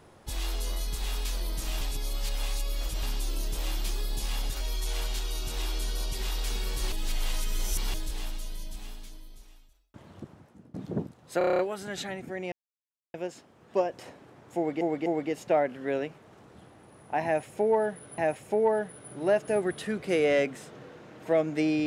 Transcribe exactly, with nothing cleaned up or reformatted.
So it wasn't a shiny for any of us, but before we get, before we get, before we get started, really, I have four, have four leftover two K eggs from the